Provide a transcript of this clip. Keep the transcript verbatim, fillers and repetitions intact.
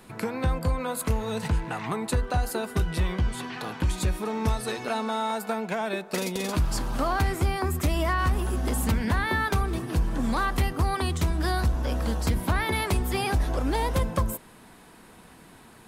Când ne-am cunoscut, n-am încetat să fugim. Și totuși ce frumoasă-i drama asta în care trăim. Ce poezii îmi scriai, desemnai anonim. Nu m-a trecut niciun gând decât ce fain ne mințim. Urme de